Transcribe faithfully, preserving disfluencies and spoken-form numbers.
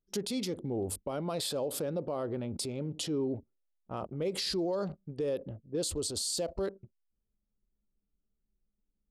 strategic move by myself and the bargaining team to uh, make sure that this was a separate